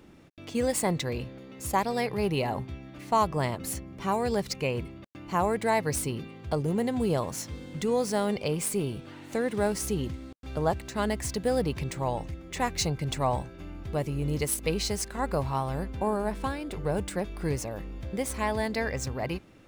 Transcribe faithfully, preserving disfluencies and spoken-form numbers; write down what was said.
keyless entry, satellite radio, fog lamps, power liftgate, power driver seat, aluminum wheels, dual zone A C, third row seat, electronic stability control, traction control. Whether you need a spacious cargo hauler or a refined road trip cruiser, this Highlander is ready.